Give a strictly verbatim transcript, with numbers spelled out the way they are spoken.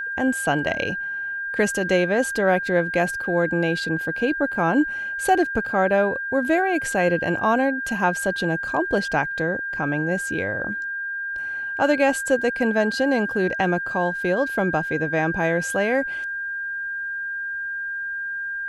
and Sunday. Krista Davis, Director of Guest Coordination for CaperCon, said of Picardo, "We're very excited and honored to have such an accomplished actor coming this year." Other guests at the convention include Emma Caulfield from Buffy the Vampire Slayer,